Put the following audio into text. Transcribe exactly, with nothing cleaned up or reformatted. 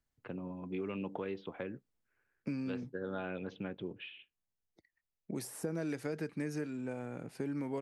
كانوا بيقولوا انه كويس وحلو، بس امم ما, ما سمعتوش. والسنة اللي فاتت نزل آه، فيلم